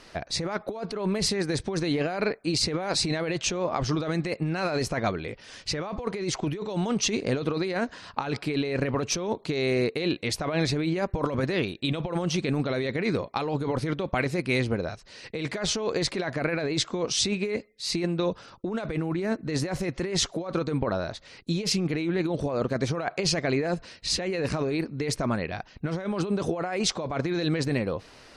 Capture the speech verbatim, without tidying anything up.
Se va cuatro meses después de llegar y se va sin haber hecho absolutamente nada destacable. Se va porque discutió con Monchi el otro día, al que le reprochó que él estaba en el Sevilla por Lopetegui y no por Monchi, que nunca le había querido, algo que por cierto parece que es verdad. El caso es que la carrera de Isco sigue siendo una penuria desde hace tres, cuatro temporadas y es increíble que un jugador que atesora esa calidad se haya dejado ir de esta manera. No sabemos dónde jugará Isco a partir del mes de enero.